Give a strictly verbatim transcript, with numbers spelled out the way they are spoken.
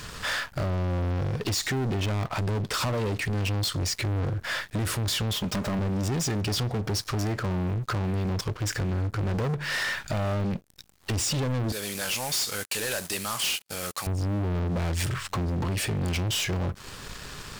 Euh, est-ce que déjà Adobe travaille avec une agence ou est-ce que euh, les fonctions sont internalisées? C'est une question qu'on peut se poser quand, quand on est une entreprise comme, comme Adobe. Euh, Et si jamais vous avez une agence, euh, quelle est la démarche euh, quand, vous, euh, bah, quand vous briefez une agence sur